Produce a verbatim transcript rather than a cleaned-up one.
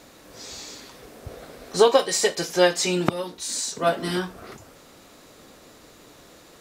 Because I've got this set to thirteen volts right now.